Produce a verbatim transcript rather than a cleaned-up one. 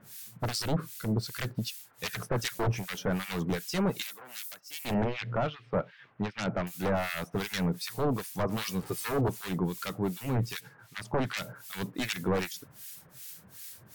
разрыв как бы сократить. Это, кстати, очень большая, на мой взгляд, тема и огромное опасение, мне кажется, не знаю, там для современных психологов, возможно, социологов, Ольга, вот как вы думаете, насколько, вот Игорь говорит, что